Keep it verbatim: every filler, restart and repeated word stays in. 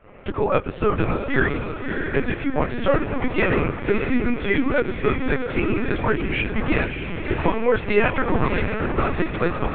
episode in the series, and if you want to start at the beginning, then Season two, Episode sixteen is where you should begin. The Clone Wars theatrical release does not take place before